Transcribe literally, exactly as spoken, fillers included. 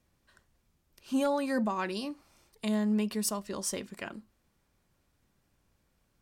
Heal your body and make yourself feel safe again.